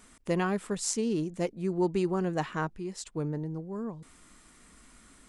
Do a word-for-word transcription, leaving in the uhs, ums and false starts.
then I foresee that you will be one of the happiest women in the world.